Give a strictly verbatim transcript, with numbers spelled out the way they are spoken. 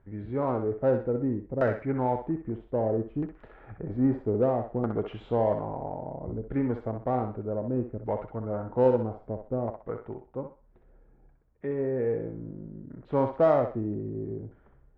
divisione dei file tre D tra i più noti, più storici, esiste da quando ci sono le prime stampanti della MakerBot, quando era ancora una startup e tutto, e sono stati